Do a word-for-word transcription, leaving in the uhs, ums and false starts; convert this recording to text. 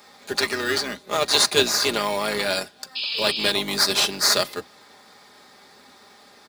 Particular reason? Well, just because, you know, I, uh, like many musicians, suffer